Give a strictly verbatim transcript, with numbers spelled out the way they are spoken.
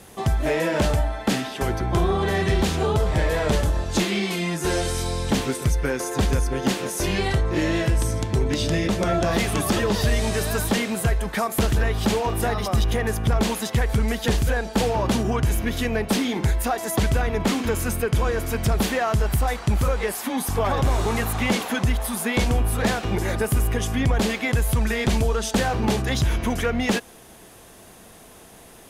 wär ich heute ohne dich, woher? Jesus, du bist das Beste, das mir je passiert ist, und ich lebe mein Leid. Jesus, wie aufregend ist das Leben, seit du kamst nach Lechnord. Seit ich dich kenne, ist Planlosigkeit für mich ein Fremdwort. Du holtest mich in dein Team, zahltest mit deinem Blut. Das ist der teuerste Transfer aller Zeiten, vergess Fußball. Und jetzt geh ich für dich zu sehen und zu ernten. Das ist kein Spiel, Mann, hier geht es um Leben oder Sterben. Und ich proklamiere